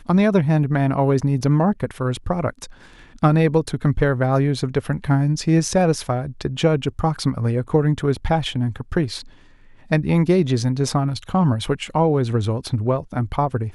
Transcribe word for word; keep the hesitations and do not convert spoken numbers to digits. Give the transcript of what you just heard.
On the other hand, man always needs a market for his product. Unable to compare values of different kinds, he is satisfied to judge approximately according to his passion and caprice, and he engages in dishonest commerce, which always results in wealth and poverty.